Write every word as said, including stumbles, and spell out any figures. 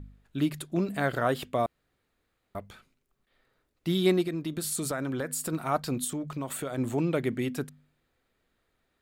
liegt unerreichbar ab. Diejenigen, die bis zu seinem letzten Atemzug noch für ein Wunder gebetet